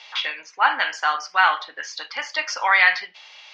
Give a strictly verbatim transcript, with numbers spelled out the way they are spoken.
lend themselves well to the statistics-oriented